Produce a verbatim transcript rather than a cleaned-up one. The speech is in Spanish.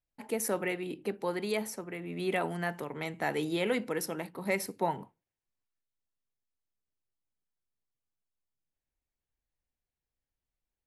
que sobrevi- que podría sobrevivir a una tormenta de hielo y por eso la escoges, supongo.